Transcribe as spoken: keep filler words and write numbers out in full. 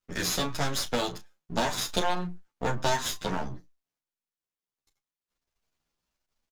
It is sometimes spelled Barstrom or Barstrom.